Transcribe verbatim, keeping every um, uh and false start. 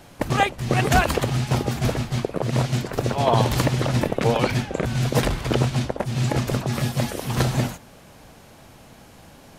Oh, boy.